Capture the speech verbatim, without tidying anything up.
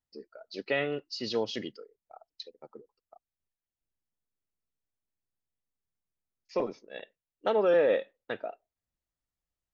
というか、受験至上主義というか、どっちかというと学力とか。そうですね。なので、なんか、